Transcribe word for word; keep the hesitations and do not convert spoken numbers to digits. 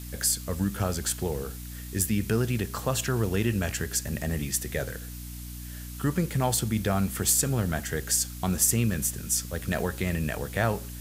of Root Cause Explorer is the ability to cluster related metrics and entities together. Grouping can also be done for similar metrics on the same instance, like network in and network out,